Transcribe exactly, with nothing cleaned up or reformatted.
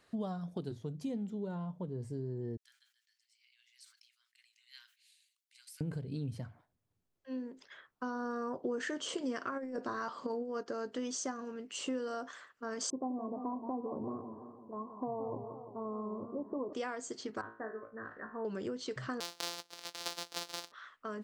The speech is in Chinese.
路啊，或者说建筑啊，或者是等等等等这些，有些什么地方给你留下比较深刻的印象吗？嗯，呃，我是去年二月吧，和我的对象我们去了呃西班牙的巴塞罗那，然后嗯，那是我第二次去巴塞罗那，然后我们又去看了。